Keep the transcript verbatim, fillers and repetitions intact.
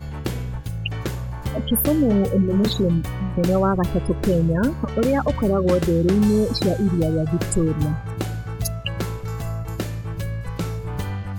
Kisumu nĩ mũciĩ mũnene wa gatatũ Kenya, ũrĩa ũkoragwo ndũrĩrĩ-inĩ cia iria rĩa Victoria.